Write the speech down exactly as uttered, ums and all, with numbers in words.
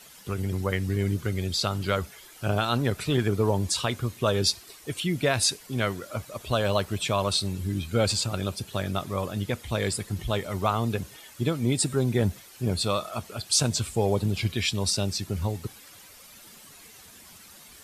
bringing in Wayne Rooney, bringing in Sandro. Uh, and, you know, clearly they were the wrong type of players. If you get, you know, a, a player like Richarlison who's versatile enough to play in that role, and you get players that can play around him, you don't need to bring in, you know, so a, a centre forward in the traditional sense who can hold the